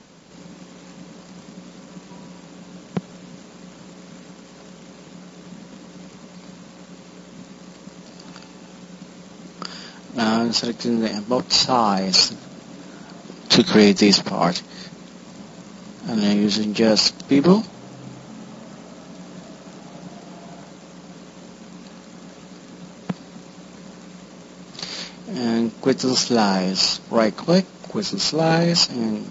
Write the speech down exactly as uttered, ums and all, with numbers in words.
Now selecting the both sides to create this part, and then using just people. And quickly slice, right click, quickly slice, and